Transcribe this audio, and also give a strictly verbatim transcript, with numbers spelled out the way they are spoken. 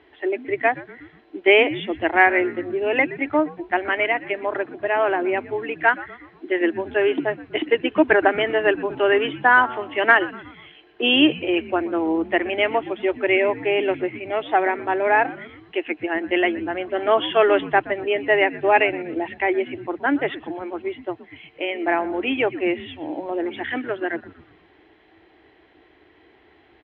eléctricas de soterrar el tendido eléctrico, de tal manera que hemos recuperado la vía pública desde el punto de vista estético, pero también desde el punto de vista funcional. Y eh, cuando terminemos, pues yo creo que los vecinos sabrán valorar que efectivamente el ayuntamiento no solo está pendiente de actuar en las calles importantes, como hemos visto en Bravo Murillo, que es uno de los ejemplos de recuperación